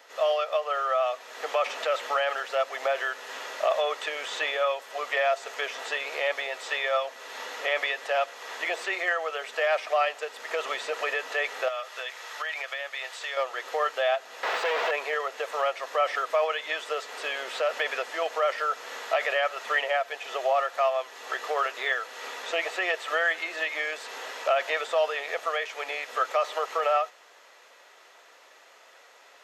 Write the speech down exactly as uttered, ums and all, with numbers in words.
All other uh, combustion test parameters that we measured, uh, O two, C O, flue gas efficiency, ambient C O, ambient temp. You can see here where there's dash lines, that's because we simply didn't take the, the reading of ambient C O and record that. Same thing here with differential pressure. If I would have used this to set maybe the fuel pressure, I could have the three and a half inches of water column recorded here. So you can see it's very easy to use. Uh, gave us all the information we need for a customer printout.